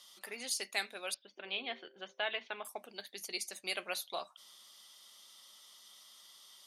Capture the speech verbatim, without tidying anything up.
Кризисы, темпы его распространения застали самых опытных специалистов мира врасплох.